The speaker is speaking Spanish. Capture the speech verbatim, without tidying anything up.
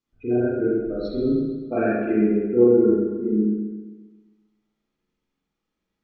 clara preocupación para que el lector lo entienda.